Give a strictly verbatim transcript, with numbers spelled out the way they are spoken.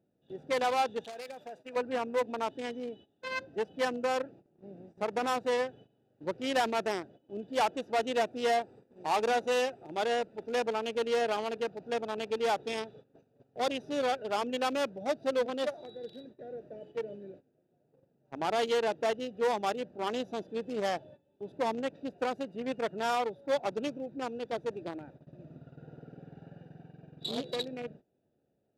इसके अलावा दशहरे का फेस्टिवल भी हम लोग मनाते हैं जी, जिसके अंदर सरदना से वकील अहमद हैं, उनकी आतिशबाजी रहती है। आगरा से हमारे पुतले बनाने के लिए, रावण के पुतले बनाने के लिए आते हैं। और इस रामलीला में बहुत से लोगों ने आकर्षण क्या रहता है आपके रामलीला? हमारा ये रहता है जी, जो हमारी पुरानी संस्कृति है उसको हमने किस तरह से जीवित रखना है और उसको आधुनिक रूप में हमने कैसे दिखाना है।